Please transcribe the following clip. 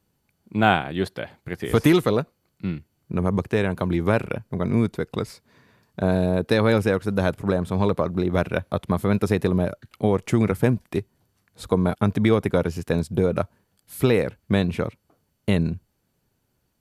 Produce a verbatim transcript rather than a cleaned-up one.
Nej, just det. Precis. För tillfället, mm. de här bakterierna kan bli värre. De kan utvecklas. Uh, T H L säger också att det här är ett problem som håller på att bli värre. Att man förväntar sig till och med år tjugohundrafemtio så kommer antibiotikaresistens döda fler människor än